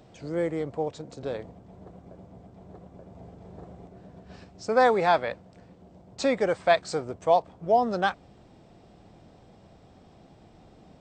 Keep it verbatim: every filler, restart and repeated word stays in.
It's really important to do. So there we have it. Two good effects of the prop. One, the nat